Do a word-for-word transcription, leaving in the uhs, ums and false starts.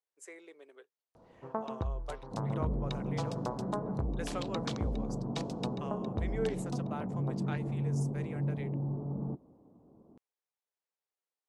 insanely minimal. Uh, but we'll talk about that later. Let's talk about Vimeo first. Uh, Vimeo is such a platform which I feel is very underrated.